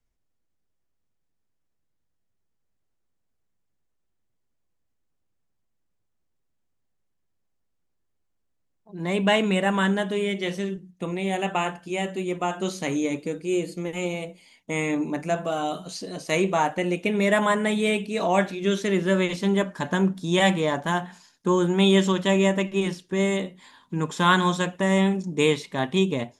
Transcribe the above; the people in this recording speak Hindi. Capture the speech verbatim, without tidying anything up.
नहीं भाई, मेरा मानना तो ये, जैसे तुमने ये वाला बात किया तो ये बात तो सही है, क्योंकि इसमें ए, मतलब अ, स- सही बात है। लेकिन मेरा मानना ये है कि और चीजों से रिजर्वेशन जब खत्म किया गया था तो उसमें ये सोचा गया था कि इस पे नुकसान हो सकता है देश का, ठीक है।